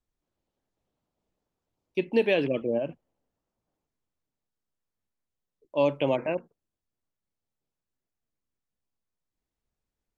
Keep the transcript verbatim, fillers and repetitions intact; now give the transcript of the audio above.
कितने प्याज काटो यार? और टमाटर?